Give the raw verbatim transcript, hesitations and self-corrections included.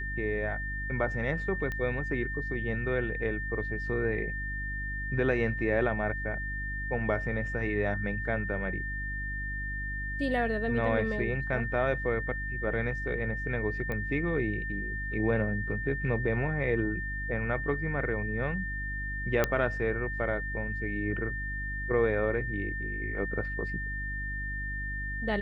que a- en base en esto, pues podemos seguir construyendo el, el proceso de, de la identidad de la marca con base en estas ideas. Me encanta, María. Sí, la verdad a mí No, también me estoy gusta. encantado de poder participar en esto, en este negocio contigo y, y, y bueno, entonces nos vemos el, en una próxima reunión ya para hacer, para conseguir proveedores y, y otras cositas. Dale.